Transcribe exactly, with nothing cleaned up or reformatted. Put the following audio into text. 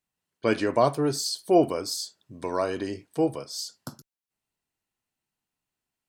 Plagiobathris fulvus, variety fulvus.